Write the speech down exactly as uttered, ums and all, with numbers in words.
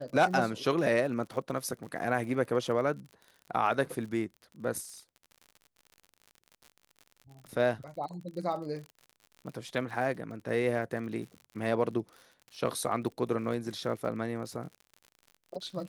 تكون لا مش مسؤول. شغل عيال، ما تحط نفسك مكان، انا هجيبك يا باشا بلد اقعدك في البيت بس. ف ما انت عندك في البيت اعمل ايه؟ انت مش هتعمل حاجه، ما انت ايه هتعمل ايه؟ ما هي برضو شخص عنده القدره ان هو ينزل يشتغل في المانيا مثلا. ماشي، ما